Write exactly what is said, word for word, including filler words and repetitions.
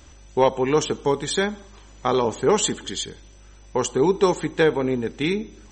Ο Απολλώς επότισε, αλλά ο Θεός ύφξησε, ώστε ούτε ο φυτεύων είναι τι,